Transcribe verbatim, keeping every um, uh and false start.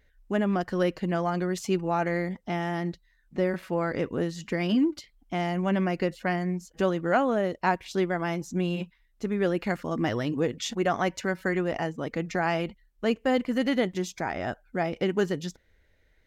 Winnemucca Lake could no longer receive water, and therefore it was drained. And one of my good friends, Jolie Varela, actually reminds me to be really careful of my language. We don't like to refer to it as like a dried lake bed because it didn't just dry up, right? It wasn't just